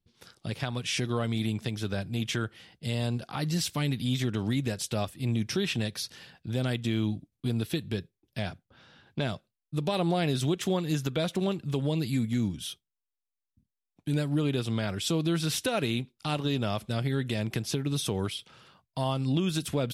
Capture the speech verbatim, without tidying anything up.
like how much sugar I'm eating, things of that nature. And I just find it easier to read that stuff in Nutritionix than I do in the Fitbit app. Now, the bottom line is, which one is the best one? The one that you use. And that really doesn't matter. So there's a study, oddly enough, now here again, consider the source, on Lose It's website.